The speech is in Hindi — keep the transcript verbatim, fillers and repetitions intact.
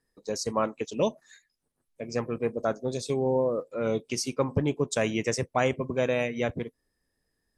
जैसे मान के चलो एग्जाम्पल पे बता देता हूँ, जैसे वो आ, किसी कंपनी को चाहिए, जैसे पाइप वगैरह है या फिर